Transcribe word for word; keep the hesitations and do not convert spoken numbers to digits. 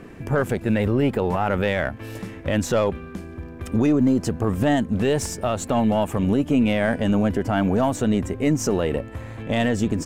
perfect and they leak a lot of air. And so we would need to prevent this uh, stone wall from leaking air in the wintertime. We also need to insulate it. And as you can